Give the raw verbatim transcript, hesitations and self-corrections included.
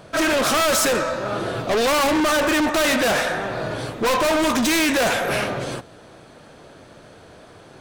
الخاسر اللهم أبرم قيده وطوق جيده